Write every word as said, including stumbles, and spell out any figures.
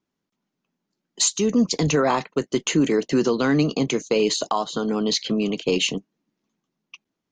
Students interact with the tutor through the learning interface, also known as communication.